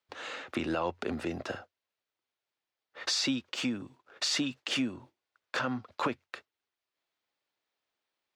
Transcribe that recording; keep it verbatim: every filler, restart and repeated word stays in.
wie Laub im Winter. C Q, C Q, come quick.